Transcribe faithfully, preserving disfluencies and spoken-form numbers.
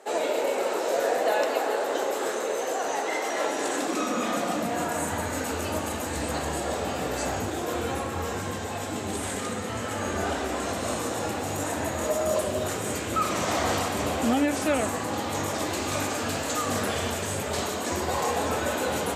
Номер сорок.